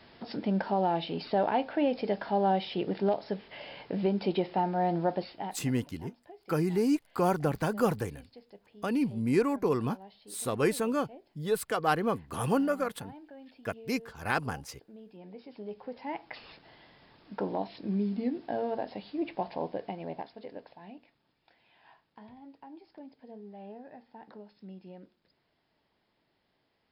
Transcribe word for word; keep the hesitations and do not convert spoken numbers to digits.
something collagey, so I created a collage sheet with lots of vintage ephemera and rubber. छिमेकीले कहिल्यै कर दर्ता गर्दैनन् अनि मेरो टोलमा सबैसँग यसका बारेमा घमण्ड गर्छन्। कति खराब मान्छे। This is Liquitex gloss medium. Oh, that's a huge bottle, but anyway, that's what it looks like. And I'm just going to put a layer of that gloss medium